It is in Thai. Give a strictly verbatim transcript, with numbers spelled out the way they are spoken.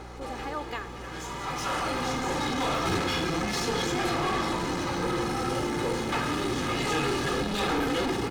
ครูจะให้โอกาสค่ะ